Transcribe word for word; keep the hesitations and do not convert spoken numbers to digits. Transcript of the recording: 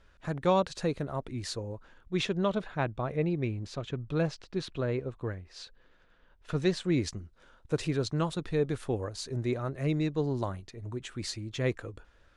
Had God taken up Esau, we should not have had by any means such a blessed display of grace. For this reason, that he does not appear before us in the unamiable light in which we see Jacob.